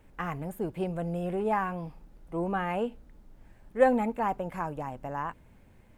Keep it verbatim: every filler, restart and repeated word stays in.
อ่านหนังสือพิมพ์วันนี้หรือยังรู้ไหมเรื่องนั้นกลายเป็นข่าวใหญ่ไปละ